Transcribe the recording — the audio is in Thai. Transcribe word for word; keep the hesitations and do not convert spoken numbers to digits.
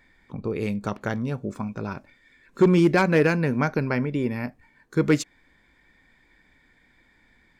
ของตัวเองกับการเงี่ยหูฟังตลาดคือมีด้านใดด้านหนึ่งมากเกินไปไม่ดีนะฮะคือไป